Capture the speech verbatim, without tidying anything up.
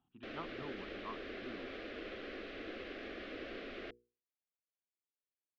He did not know what not to do.